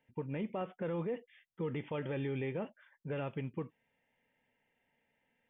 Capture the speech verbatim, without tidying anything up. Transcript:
Input नहीं पास करोगे तो डिफ़ॉल्ट वैल्यू लेगा। अगर आप इनपुट